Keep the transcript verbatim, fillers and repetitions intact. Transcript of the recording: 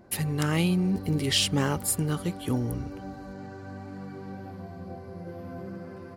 hinein in die schmerzende Region.